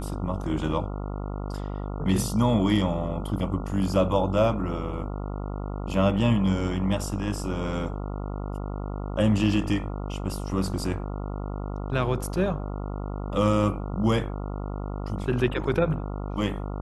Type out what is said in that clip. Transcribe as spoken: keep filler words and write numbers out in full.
cette marque que j'adore. Mais sinon, oui, en truc un peu plus abordable, euh, j'aimerais bien une, une Mercedes euh, A M G G T. Je sais pas si tu vois ce que c'est. La Roadster, Euh, ouais. celle décapotable. Ouais.